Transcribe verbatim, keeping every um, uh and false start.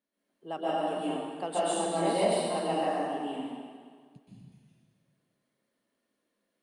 La bateria, que els submergeix en la categoria.